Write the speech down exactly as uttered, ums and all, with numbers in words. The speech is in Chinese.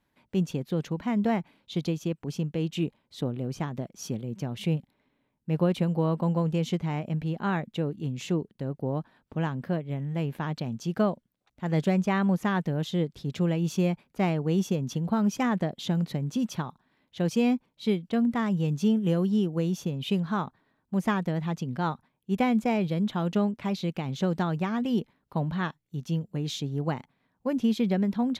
并且做出判断，是这些不幸悲剧所留下的血泪教训。美国全国公共电视台 N P R 就引述德国普朗克人类发展机构，他的专家穆萨德是提出了一些在危险情况下的生存技巧。首先是睁大眼睛留意危险讯号。穆萨德他警告，一旦在人潮中开始感受到压力，恐怕已经为时已晚。问题是人们通常